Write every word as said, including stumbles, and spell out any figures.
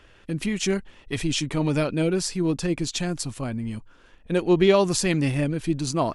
In future, if he should come without notice, he will take his chance of finding you, and it will be all the same to him if he does not.